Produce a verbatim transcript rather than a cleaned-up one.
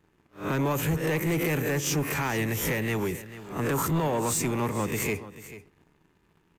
Mae modd rhedeg neu gerdded trwy cae yn y lle newydd, ond ewch nôl os yw yn ormod i chi.